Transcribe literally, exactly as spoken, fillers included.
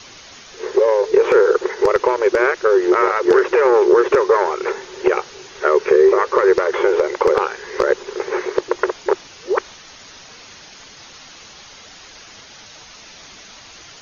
Well, yes, sir. Want to call me back, or you? Uh, we're still we're still going. Yeah. Okay. I'll call you back as soon as I'm clear. Fine. Right.